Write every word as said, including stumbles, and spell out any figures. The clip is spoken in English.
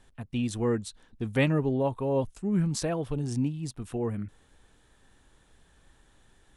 At these words, the venerable Loch Awe threw himself on his knees before him.